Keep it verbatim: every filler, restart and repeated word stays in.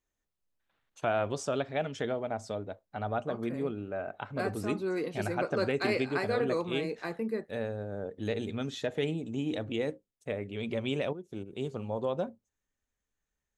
فبص اقول لك حاجه، انا مش هجاوب انا على السؤال ده، انا هبعت لك فيديو Okay. لاحمد That ابو sounds زيد. really يعني interesting. But حتى look, بدايه I الفيديو I كان gotta يقول go. لك ايه. My I think it. آه ال- الامام الشافعي ليه ابيات جميله قوي في الايه في الموضوع ده.